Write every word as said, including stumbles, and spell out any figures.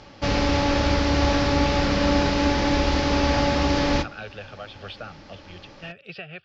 Gaan uitleggen waar ze voor staan als biertje. Hij heeft